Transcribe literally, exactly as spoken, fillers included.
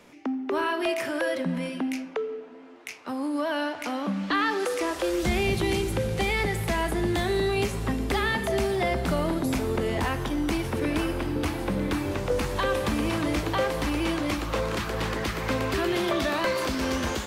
Why we couldn't be. Oh, oh, oh. I was stuck in daydreams, fantasizing memories. I got to let go so that I can be free. I feel it, I feel it coming back to me.